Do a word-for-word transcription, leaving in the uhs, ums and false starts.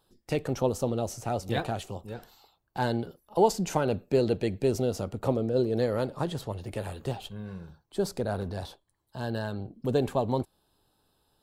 take control of someone else's house and yeah. make cash flow. Yeah. And I wasn't trying to build a big business or become a millionaire. And I just wanted to get out of debt. Mm. Just get out of debt. And um, within twelve months,